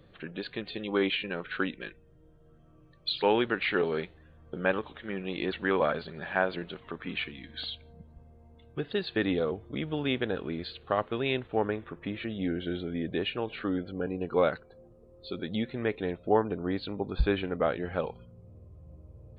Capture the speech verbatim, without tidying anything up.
for discontinuation of treatment. Slowly but surely, the medical community is realizing the hazards of Propecia use. With this video, we believe in at least properly informing Propecia users of the additional truths many neglect, so that you can make an informed and reasonable decision about your health.